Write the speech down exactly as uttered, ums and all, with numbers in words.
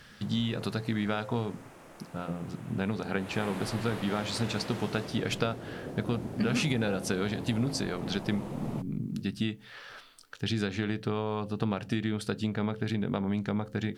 lidí, a to taky bývá jako nejenom zahraničí, ale obecně to tak bývá, že se často potatí až ta jako další generace, jo, že ti vnuci, jo, protože ty děti, kteří zažili to, toto martyrium s tatínkama, kteří, a maminkama, kteří,